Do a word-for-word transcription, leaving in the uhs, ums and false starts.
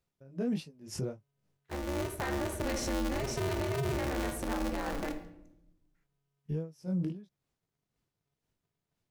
Bende mi şimdi sıra? Evet, sende sıra şimdi. Şimdi benim bilememe sıram geldi. Ya sen bilirsin.